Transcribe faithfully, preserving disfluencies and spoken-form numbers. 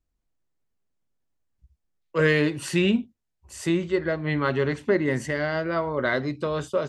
Eh, sí, sí, yo la- mi mayor experiencia laboral y todo esto ha